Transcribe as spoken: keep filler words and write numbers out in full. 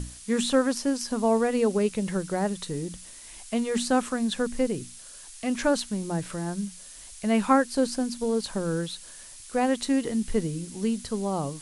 Your services have already awakened her gratitude, and your sufferings her pity. And trust me, my friend, in a heart so sensible as hers, gratitude and pity lead to love,